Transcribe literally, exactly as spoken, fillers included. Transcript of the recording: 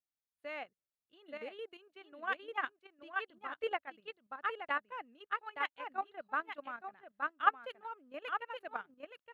Sir, ᱤᱧ ᱞᱟᱹᱭᱫᱟᱹᱧ ᱡᱮ ᱱᱚᱣᱟ ᱤᱧᱟᱜ ᱴᱤᱠᱤᱴ ᱵᱟᱹᱛᱤᱞ ᱟᱠᱟᱫᱤᱧ ᱟᱨ ᱴᱟᱠᱟ ᱱᱤᱛ ᱦᱚᱸ ᱤᱧᱟᱜ ᱮᱠᱟᱣᱩᱱᱴ ᱨᱮ ᱵᱟᱝ ᱡᱚᱢᱟ ᱟᱠᱟᱱᱟ। ᱟᱢ ᱪᱮᱫ ᱱᱚᱣᱟᱢ ᱧᱮᱞᱮᱫ ᱠᱟᱱᱟ ᱥᱮ ᱵᱟᱝ?